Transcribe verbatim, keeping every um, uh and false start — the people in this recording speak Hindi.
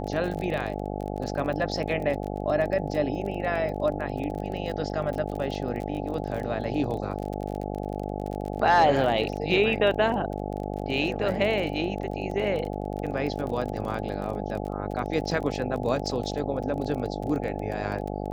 जल भी रहा है तो इसका मतलब सेकंड है, और अगर जल ही नहीं रहा है और ना हीट भी नहीं है तो इसका मतलब तो भाई श्योरिटी है कि वो थर्ड वाला ही होगा। बस भाई यही तो था, यही तो है, यही तो चीज है। लेकिन भाई इसमें बहुत दिमाग लगा, मतलब हाँ काफी अच्छा क्वेश्चन था, बहुत सोचने को मतलब मुझे मजबूर कर दिया यार।